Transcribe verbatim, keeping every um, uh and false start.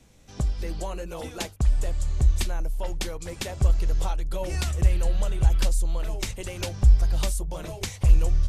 They wanna know like that nine to four girl, make that bucket a pot of gold. It ain't no money like hustle money. It ain't no like a hustle bunny. Ain't no